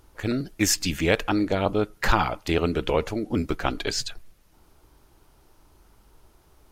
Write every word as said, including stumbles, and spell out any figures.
ist die Wertangabe "k", deren Bedeutung unbekannt ist.